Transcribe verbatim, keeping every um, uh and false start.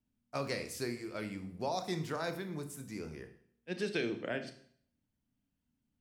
Okay, so you are you walking, driving? What's the deal here? It's just Uber. I just